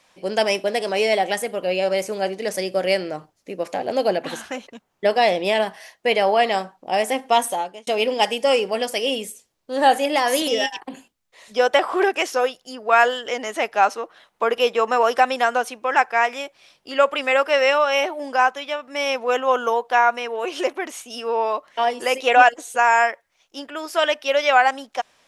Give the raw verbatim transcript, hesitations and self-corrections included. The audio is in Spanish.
Cuenta, me di cuenta que me había ido de la clase porque había aparecido un gatito y lo salí corriendo. Tipo, estaba hablando con la profesora. Ay, Loca de mierda. Pero bueno, a veces pasa, que yo viene un gatito y vos lo seguís. Así es la vida. sí, yo te juro que soy igual en ese caso, porque yo me voy caminando así por la calle y lo primero que veo es un gato y ya me vuelvo loca, me voy, le persigo, Ay, le sí. quiero alzar, incluso le quiero llevar a mi casa.